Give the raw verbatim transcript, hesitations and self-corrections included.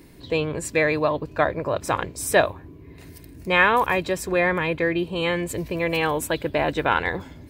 things very well with garden gloves on. So now I just wear my dirty hands and fingernails like a badge of honor.